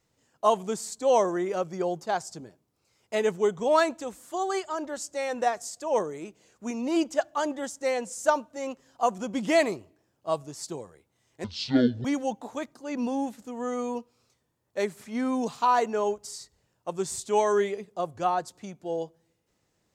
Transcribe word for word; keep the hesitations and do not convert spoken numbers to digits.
of the story of the Old Testament. And if we're going to fully understand that story, we need to understand something of the beginning of the story. And so we will quickly move through a few high notes of the story of God's people